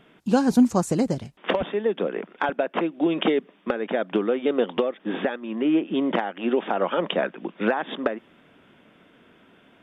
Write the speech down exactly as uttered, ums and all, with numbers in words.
یا از اون فاصله داره؟ فاصله داره. البته گوین که ملکه عبدالله یه مقدار زمینه این تغییر رو فراهم کرده بود. رسم بر